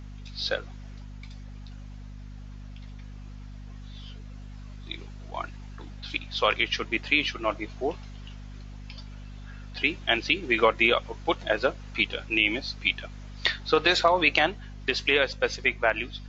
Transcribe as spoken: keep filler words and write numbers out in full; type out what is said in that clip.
cell zero one two three. Sorry, it should be three, it should not be four. three, and see, we got the output as a Peter. Name is Peter. So this is how we can display a specific values